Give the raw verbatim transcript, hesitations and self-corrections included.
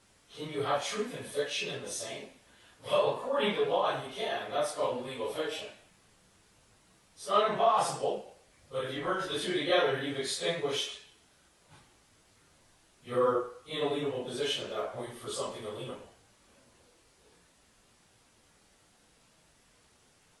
Can you have truth and fiction in the same? Well, according to law, you can. That's called legal fiction. It's not impossible, but if you merge the two together, you've extinguished your inalienable position at that point for something alienable.